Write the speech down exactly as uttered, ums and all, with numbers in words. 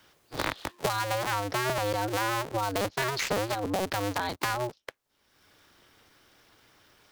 話你行街你又嬲，話你花市又冇咁大兜